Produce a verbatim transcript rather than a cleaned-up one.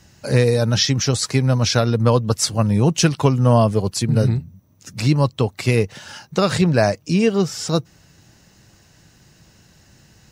אנשים שעוסקים למשל מאוד בצורניות של קולנוע, ורוצים mm-hmm. להדגים אותו כדרכים להעיר סרט,